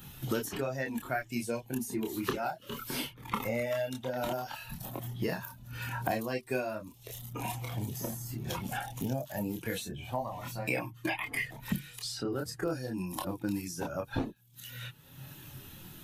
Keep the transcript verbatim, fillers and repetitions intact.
let's go ahead and crack these open and see what we got. And uh, yeah, I like, um, let me see, you know what, I need a pair of scissors. Hold on one second. I'm back. So let's go ahead and open these up.